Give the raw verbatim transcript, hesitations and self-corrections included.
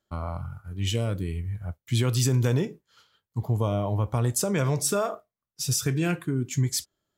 à déjà des, à plusieurs dizaines d'années. Donc on va, on va parler de ça. Mais avant de ça, ça serait bien que tu m'expliques